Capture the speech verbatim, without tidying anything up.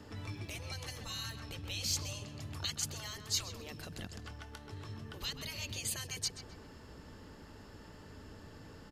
दिन मंगलवार ते पेश ने अज दियां चोणवीआं खबरां। वध रहे केसां दे